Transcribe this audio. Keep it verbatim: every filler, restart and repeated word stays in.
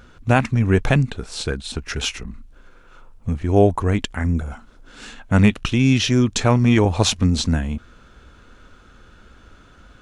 That me repenteth, said Sir Tristram, of your great anger. An it please you, tell me your husband's name.